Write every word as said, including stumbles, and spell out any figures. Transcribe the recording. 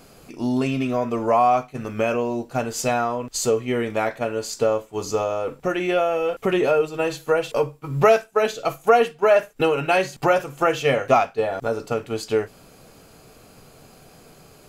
leaning on the rock and the metal kind of sound. So hearing that kind of stuff was uh pretty uh pretty uh, it was a nice fresh a breath fresh a fresh breath no a nice breath of fresh air. God damn, that's a tongue twister.